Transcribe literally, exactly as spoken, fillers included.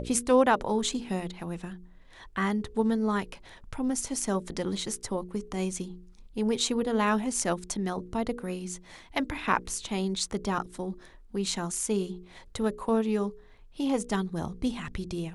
She stored up all she heard, however, and, woman-like, promised herself a delicious talk with Daisy, in which she would allow herself to melt by degrees, and perhaps change the doubtful "we shall see" to a cordial "he has done well, be happy, dear."